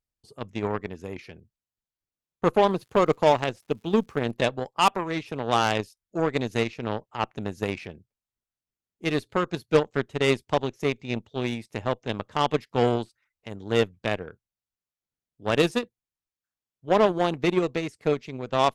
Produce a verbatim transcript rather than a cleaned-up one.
of the organization. Performance Protocol has the blueprint that will operationalize organizational optimization. It is purpose-built for today's public safety employees to help them accomplish goals and live better. What is it? one oh one video-based coaching with off